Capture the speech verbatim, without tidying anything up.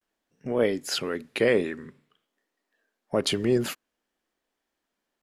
Wait, through a game? What do you mean?